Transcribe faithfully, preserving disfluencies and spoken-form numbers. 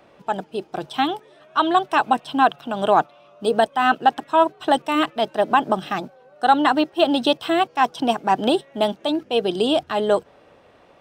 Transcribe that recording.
បណ្ឌភាពប្រឆាំងអំឡុងការបោះឆ្នោតក្នុងរដ្ឋនេះបើតាមលទ្ធផលផ្លូវការដែលត្រូវបានបង្ហាញក្រុមអ្នកវិភាគនិយាយថាការឈ្នះបែបនេះនឹងទិញពេលវេលាឲ្យលោក